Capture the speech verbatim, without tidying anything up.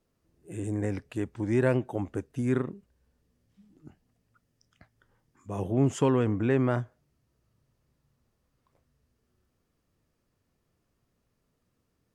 en el que pudieran competir bajo un solo emblema,